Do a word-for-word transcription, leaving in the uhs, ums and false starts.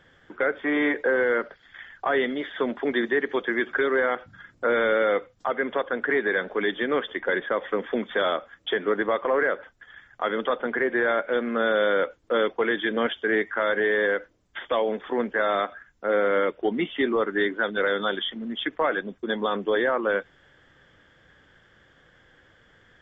A emis un punct de vedere potrivit căruia avem toată încrederea în colegii noștri care se află în funcția centrilor de bacalaureat. Avem toată încrederea în colegii noștri care stau în fruntea comisiilor de examene raionale și municipale. Nu punem la îndoială